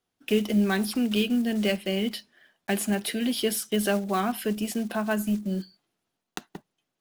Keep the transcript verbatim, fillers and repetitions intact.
gilt in manchen Gegenden der Welt als natürliches Reservoir für diesen Parasiten.